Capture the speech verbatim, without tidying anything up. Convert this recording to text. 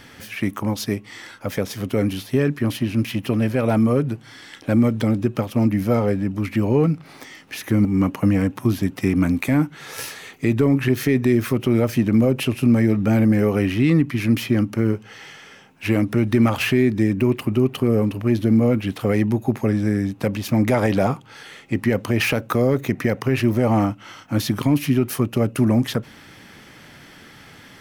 J'ai commencé à faire ces photos industrielles, puis ensuite je me suis tourné vers la mode, la mode dans le département du Var et des Bouches-du-Rhône, puisque ma première épouse était mannequin. Et donc j'ai fait des photographies de mode, surtout de maillots de bain, les meilleures origines, et puis je me suis un peu... J'ai un peu démarché des, d'autres, d'autres entreprises de mode. J'ai travaillé beaucoup pour les établissements Garella. Et puis après, Chacoc. Et puis après, j'ai ouvert un, un grand studio de photo à Toulon qui s'appelle